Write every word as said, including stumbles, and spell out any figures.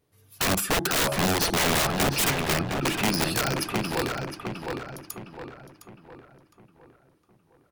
Am Flughafen muss man nach dem Check-in durch die Sicherheitskontrolle.